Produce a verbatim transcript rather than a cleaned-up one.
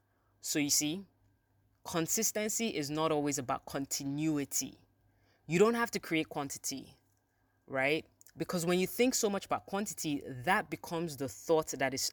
So you see, consistency is not always about continuity. You don't have to create quantity, right? Because when you think so much about quantity, that becomes the thought that is